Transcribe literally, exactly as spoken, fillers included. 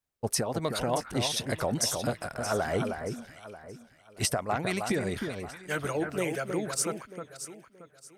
Sozialdemokrat ist ein ganz äh, äh, allein. allein. Ist das langweilig für euch? Ja, überhaupt nicht. Er braucht es nicht.